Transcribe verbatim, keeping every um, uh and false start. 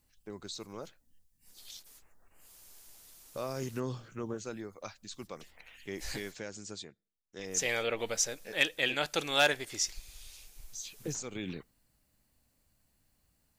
Tengo que estornudar. Ay, no, no me salió. Ah, discúlpame. Qué, qué fea sensación. Eh, Sí, no te preocupes. eh. eh, El, el no estornudar es difícil. es horrible.